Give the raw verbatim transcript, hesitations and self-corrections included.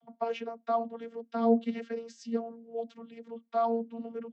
a página tal do livro tal que referencia um outro livro tal do número